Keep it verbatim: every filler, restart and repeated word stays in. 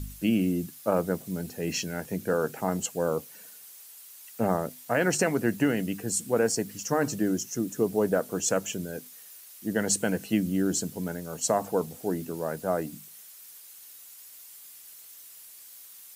speed of implementation. And I think there are times where uh, I understand what they're doing, because what S A P is trying to do is to, to avoid that perception that you're going to spend a few years implementing our software before you derive value.